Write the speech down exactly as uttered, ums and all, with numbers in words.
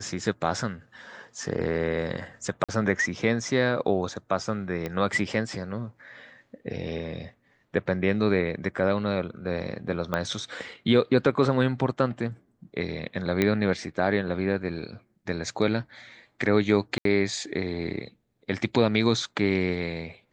sí se pasan. Se, se pasan de exigencia o se pasan de no exigencia, ¿no? Eh, dependiendo de, de cada uno de, de- de los maestros. Y, o- y otra cosa muy importante eh, en la vida universitaria, en la vida del- de la escuela, creo yo que es eh, el tipo de amigos que,